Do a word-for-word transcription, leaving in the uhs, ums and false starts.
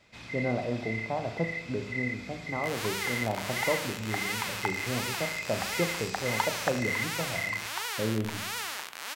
Cho nên là em cũng khá là thích được như người khác nói là việc em làm không tốt được gì, em cải thiện theo một cái cách cần chất, từ theo một cách xây dựng nhất có hạn. Tại vì